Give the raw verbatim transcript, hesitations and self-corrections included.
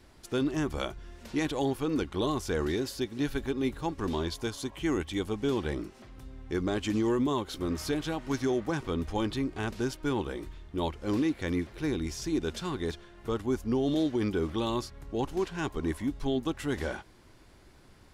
than ever, yet often the glass areas significantly compromise the security of a building. Imagine you're a marksman set up with your weapon pointing at this building. Not only can you clearly see the target, but with normal window glass, what would happen if you pulled the trigger?